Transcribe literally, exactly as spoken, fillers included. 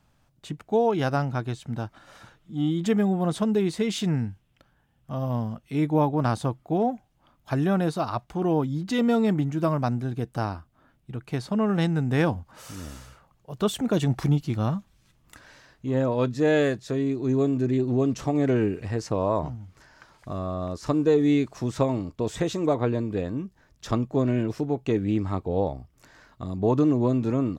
짚고 야당 가겠습니다. 이재명 후보는 선대위 쇄신 어, 예고하고 나섰고 관련해서 앞으로 이재명의 민주당을 만들겠다 이렇게 선언을 했는데요. 네. 어떻습니까 지금 분위기가? 예, 어제 저희 의원들이 의원총회를 해서 음. 어, 선대위 구성 또 쇄신과 관련된 전권을 후보께 위임하고 어, 모든 의원들은